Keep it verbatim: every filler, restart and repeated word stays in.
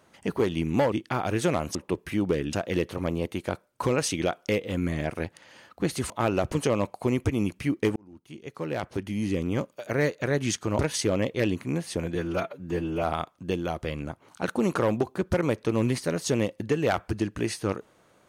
e quelli modi a risonanza molto più bella elettromagnetica con la sigla E M R. Questi alla funzionano con i pennini più evoluti e con le app di disegno re- reagiscono alla pressione e all'inclinazione della, della, della penna. Alcuni Chromebook permettono l'installazione delle app del Play Store